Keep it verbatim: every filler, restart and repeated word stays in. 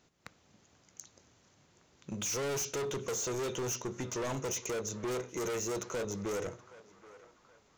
джой что ты посоветуешь купить лампочки от сбер и розетка от сбера